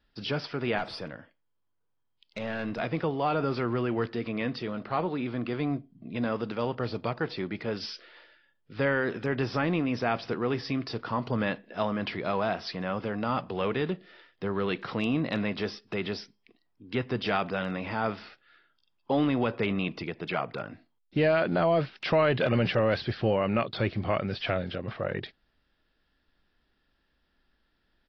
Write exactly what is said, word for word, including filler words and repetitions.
just for the App Center. And I think a lot of those are really worth digging into, and probably even giving, you know, the developers a buck or two, because they're they're designing these apps that really seem to complement elementary O S. You know, they're not bloated, they're really clean, and they just they just get the job done, and they have only what they need to get the job done. Yeah, no, I've tried elementary O S before. I'm not taking part in this challenge, I'm afraid.